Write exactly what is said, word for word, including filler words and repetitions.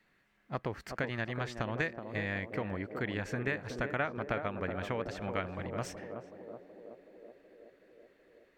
あとふつかになりましたので、えー、今日もゆっくり休んで明日からまた頑張りましょう。私も頑張ります。